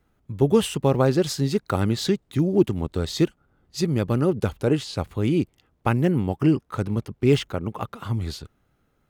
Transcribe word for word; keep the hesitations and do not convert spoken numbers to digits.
بہٕ گوس سپروایزر سٕنٛز کامہ سۭتۍ تیوٗت متٲثر ز مےٚ بنٲو دفترٕچ صفٲیی پننین مۄکٕل خدمت پیش کرنک اکھ اہم حصہٕ۔